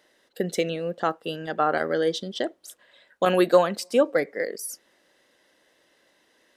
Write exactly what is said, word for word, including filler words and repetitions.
continue talking about our relationships when we go into deal breakers.